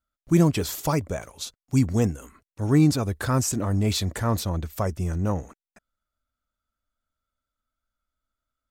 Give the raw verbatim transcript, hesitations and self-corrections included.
We don't just fight battles, we win them. Marines are the constant our nation counts on to fight the unknown.